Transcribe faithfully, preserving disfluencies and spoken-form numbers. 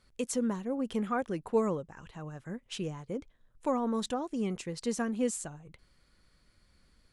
It's a matter we can hardly quarrel about, however, she added, for almost all the interest is on his side.